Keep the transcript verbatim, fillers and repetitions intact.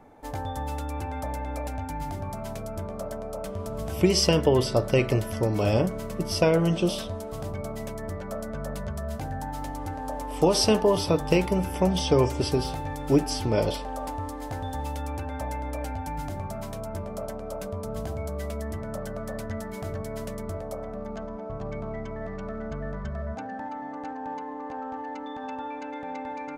Three samples are taken from air with syringes. Four samples are taken from surfaces with smears.